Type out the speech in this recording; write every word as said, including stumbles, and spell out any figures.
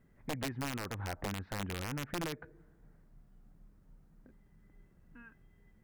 it gives me a lot of happiness and joy, and I feel like